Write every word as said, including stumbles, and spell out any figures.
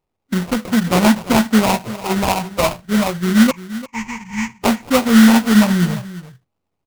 Il se trouve dans l'ancien théâtre Hollande de la ville, aujourd'hui entièrement remanié.